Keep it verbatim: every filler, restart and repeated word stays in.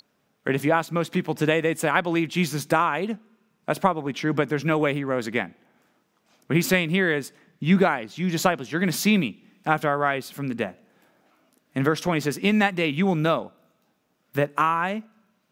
Right? If you ask most people today, they'd say, I believe Jesus died. That's probably true, but there's no way he rose again. What he's saying here is, you guys, you disciples, you're going to see me after I rise from the dead. In verse twenty, he says, in that day you will know that I